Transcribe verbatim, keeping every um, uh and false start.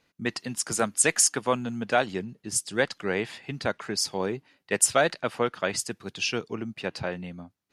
Mit insgesamt sechs gewonnenen Medaillen ist Redgrave hinter Chris Hoy der zweiterfolgreichste britische Olympiateilnehmer.